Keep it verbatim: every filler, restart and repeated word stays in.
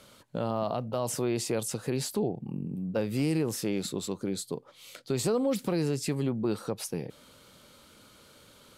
отдал свое сердце Христу, доверился Иисусу Христу. То есть это может произойти в любых обстоятельствах.